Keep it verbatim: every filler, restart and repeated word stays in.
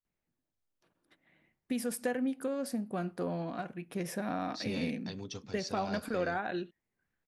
Pisos térmicos en cuanto a riqueza Sí, hay, eh, hay muchos de fauna paisajes. floral.